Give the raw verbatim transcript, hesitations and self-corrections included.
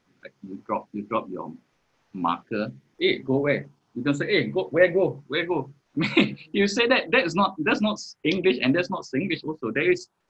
Like you drop, you drop your marker. Hey, go where? You don't say, hey, go where go? Where go? You say that that's not that's not English, and that's not Singlish also. There is